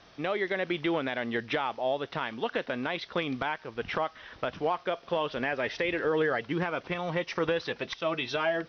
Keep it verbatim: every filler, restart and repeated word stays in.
know you're going to be doing that on your job all the time. Look at the nice clean back of the truck. Let's walk up close, and as I stated earlier, I do have a panel hitch for this if it's so desired.